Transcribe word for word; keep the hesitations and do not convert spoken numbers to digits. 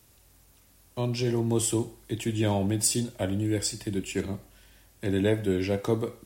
Angelo Mosso, étudiant en médecine à l'université de Turin, est l'élève de Jacob